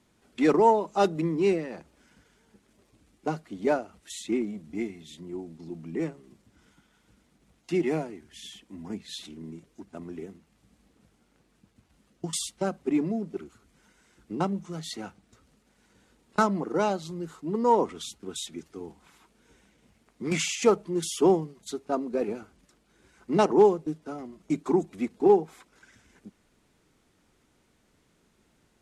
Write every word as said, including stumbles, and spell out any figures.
перо огне. Так я в сей бездне углублен, теряюсь мыслями утомлен. Уста премудрых нам гласят, там разных множество светов, несчетны солнца там горят, народы там и круг веков.